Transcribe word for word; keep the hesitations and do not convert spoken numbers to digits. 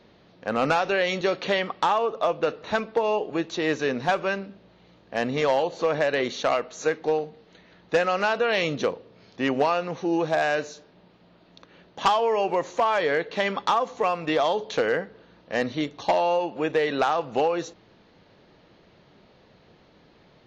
And another angel came out of the temple which is in heaven, and he also had a sharp sickle. Then another angel, the one who has power over fire, came out from the altar, and he called with a loud voice,